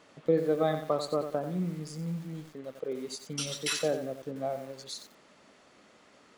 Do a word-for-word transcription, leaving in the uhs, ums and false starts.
Призываем посла Тамим незамедлительно провести неофициальное пленарное заседание.